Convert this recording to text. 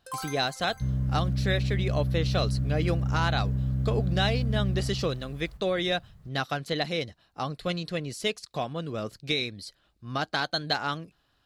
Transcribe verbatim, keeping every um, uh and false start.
Siyasat ang Treasury officials ngayong araw kaugnay ng desisyon ng Victoria na kanselahin ang twenty twenty-six Commonwealth Games. Matatandaang